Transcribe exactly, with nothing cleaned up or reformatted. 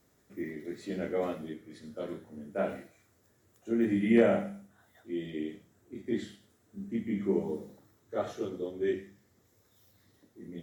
que recién acaban de presentar los comentarios. Yo les diría que este es un típico caso en donde